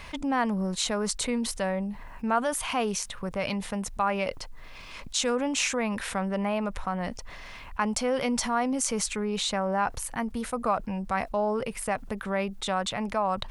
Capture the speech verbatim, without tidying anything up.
man will show his tombstone. Mothers haste with their infants by it. Children shrink from the name upon it, until in time his history shall lapse and be forgotten by all except the great Judge and God.